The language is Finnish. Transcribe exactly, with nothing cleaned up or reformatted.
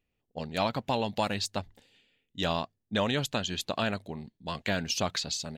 on jalkapallon parista. Ja ne on jostain syystä aina, kun mä oon käynyt Saksassa,